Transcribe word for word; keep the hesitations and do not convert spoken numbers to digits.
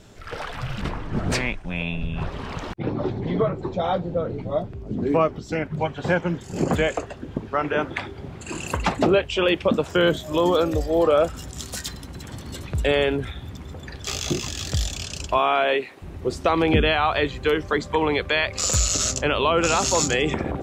You got it for charger, don't you, bro? Five percent. What just happened? Jack, run down. Literally put the first lure in the water, and I was thumbing it out as you do, free spooling it back, and it loaded up on me.